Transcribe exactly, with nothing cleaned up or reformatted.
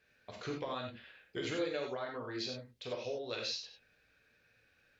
of coupon. There's really no rhyme or reason to the whole list.